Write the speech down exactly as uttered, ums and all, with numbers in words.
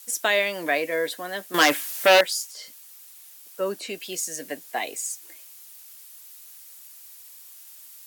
Aspiring writers, one of my first go-to pieces of advice.